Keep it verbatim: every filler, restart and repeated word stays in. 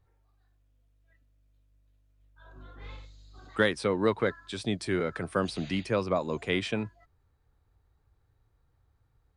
Great. So real quick, just need to uh, confirm some details about location.